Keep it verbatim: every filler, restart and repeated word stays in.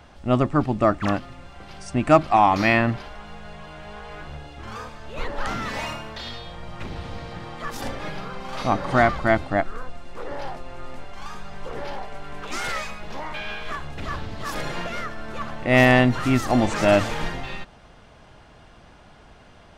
Another purple dark nut. Sneak up. Aw, man. Oh, crap, crap, crap. And he's almost dead.